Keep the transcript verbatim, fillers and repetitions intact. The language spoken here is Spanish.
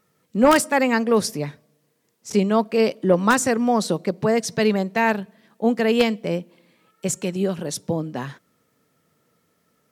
no estar en angustia, sino que lo más hermoso que puede experimentar un creyente es que Dios responda.